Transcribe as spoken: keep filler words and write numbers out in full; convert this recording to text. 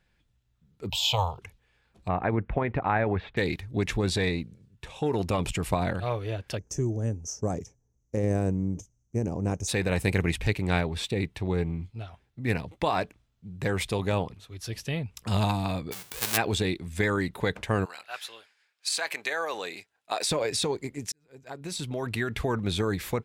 absurd. Uh, I would point to Iowa State, which was a total dumpster fire. Oh, yeah. It's like two wins. Right. And, you know, not to say that I think anybody's picking Iowa State to win. No. You know, but they're still going. Sweet sixteen. Uh, and that was a very quick turnaround. Absolutely. Secondarily, uh, so so it's uh, this is more geared toward Missouri football.